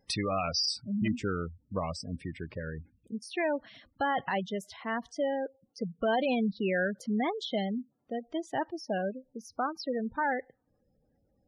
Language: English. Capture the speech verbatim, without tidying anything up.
to us, mm-hmm. future Ross and future Carrie. It's true, but I just have to, to butt in here to mention that this episode is sponsored in part